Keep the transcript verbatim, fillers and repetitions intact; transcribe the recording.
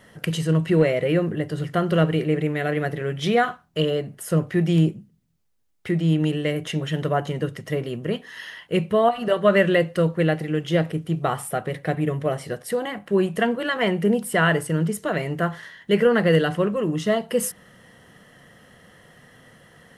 che ci sono più ere. Io ho letto soltanto la, pri- le prime- la prima trilogia e sono più di, più di millecinquecento pagine tutti e tre i libri. E poi, dopo aver letto quella trilogia che ti basta per capire un po' la situazione, puoi tranquillamente iniziare, se non ti spaventa, le cronache della Folgoluce, che